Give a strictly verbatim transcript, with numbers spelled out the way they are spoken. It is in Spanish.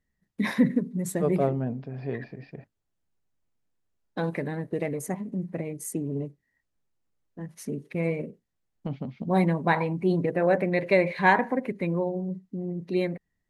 de salir. Totalmente, sí, sí, sí. Aunque la naturaleza es impredecible. Así que, bueno, Valentín, yo te voy a tener que dejar porque tengo un, un cliente